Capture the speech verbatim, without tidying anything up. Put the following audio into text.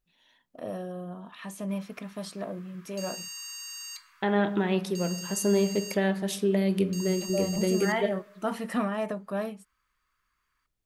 أه حاسة ان هي فكرة فاشلة قوي. انت ايه رأيك؟ انا معاكي برضه، حاسه ان هي فكره فاشله جدا جدا انت معايا جدا. متفقة معايا؟ طب كويس.